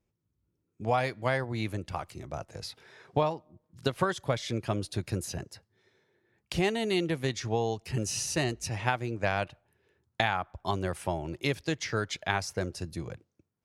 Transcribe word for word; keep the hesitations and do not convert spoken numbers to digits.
Why, why are we even talking about this? Well, the first question comes to consent. Can an individual consent to having that app on their phone if the church asks them to do it?